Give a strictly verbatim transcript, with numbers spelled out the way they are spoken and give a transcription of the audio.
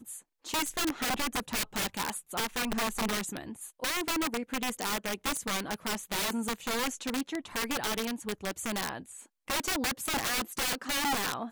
Choose from hundreds of top podcasts offering host endorsements, or run a reproduced ad like this one across thousands of shows to reach your target audience with Libsyn Ads. Go to Libsyn Ads dot com now